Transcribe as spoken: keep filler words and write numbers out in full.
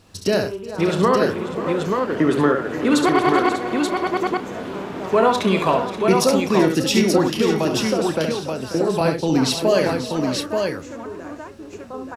Dead. He was murdered. He was murdered. He was murdered. He was murdered. He was murdered. What else can you call it? What it's else can you call it? It's unclear if the two were killed by the suspects or by police fire. Police fire.